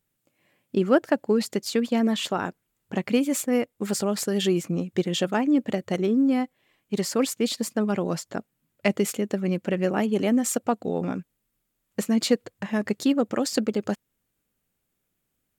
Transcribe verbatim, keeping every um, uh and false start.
И вот какую статью я нашла про кризисы взрослой жизни, переживания, преодоления и ресурс личностного роста. Это исследование провела Елена Сапогова. Значит, какие вопросы были поставлены?